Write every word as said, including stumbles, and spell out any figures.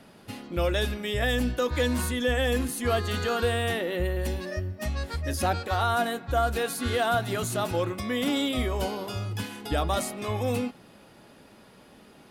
No les miento que en silencio allí lloré. Esa carta decía adiós amor mío, ya más nunca